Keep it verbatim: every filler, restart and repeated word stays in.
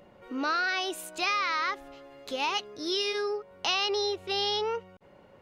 My staff get you anything?